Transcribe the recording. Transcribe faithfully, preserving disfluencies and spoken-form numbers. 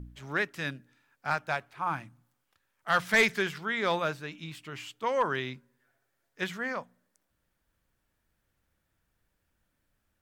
written at that time. Our faith is real as the Easter story is real.